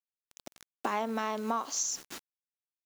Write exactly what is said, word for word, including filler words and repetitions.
by my mouse.